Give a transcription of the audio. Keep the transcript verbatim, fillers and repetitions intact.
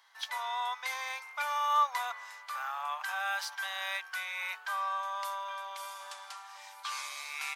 Charming flower, thou hast made me whole.